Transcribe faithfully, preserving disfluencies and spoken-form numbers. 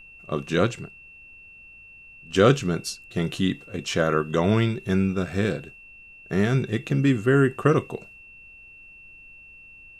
of judgment. Judgments can keep a chatter going in the head, and it can be very critical.